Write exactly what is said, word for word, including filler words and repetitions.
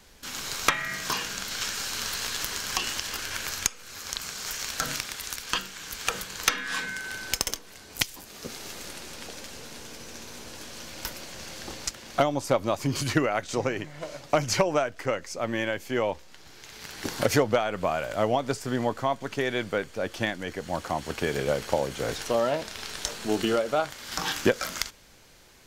I almost have nothing to do actually until that cooks. I mean, I feel I feel bad about it. I want this to be more complicated, but I can't make it more complicated. I apologize. It's all right. We'll be right back. Yep.